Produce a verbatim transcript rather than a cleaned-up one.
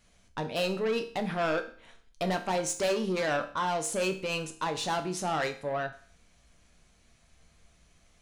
I'm angry and hurt, and if I stay here, I'll say things I shall be sorry for.